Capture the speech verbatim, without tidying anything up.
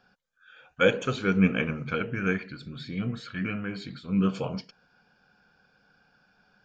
Weiters werden in einem Teilbereich des Museums regelmäßig Sonderveranstaltungen